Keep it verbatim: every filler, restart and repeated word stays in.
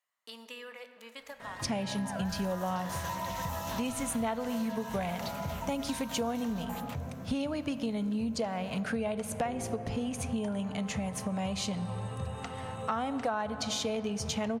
Into your life. This is Natalie Ubel-Grant. Thank you for joining me. Here we begin a new day and create a space for peace, healing and transformation. I am guided to share these channel